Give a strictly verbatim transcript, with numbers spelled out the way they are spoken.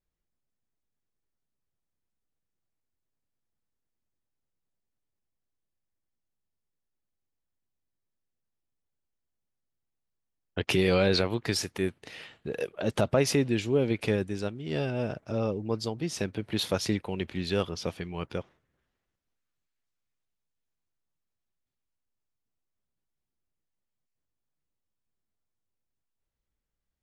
Ok, ouais, j'avoue que c'était. Euh, T'as pas essayé de jouer avec euh, des amis euh, euh, au mode zombie? C'est un peu plus facile quand on est plusieurs, ça fait moins peur.